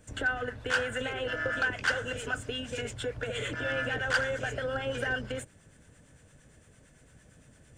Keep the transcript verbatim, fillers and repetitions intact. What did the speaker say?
All the things and I ain't look at my dopeness, my speed just tripping. You ain't gotta worry about the lanes, I'm just